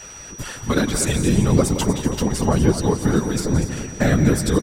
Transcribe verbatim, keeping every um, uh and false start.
But I just ended, you know, less than twenty or twenty some odd years ago, very recently, and there's still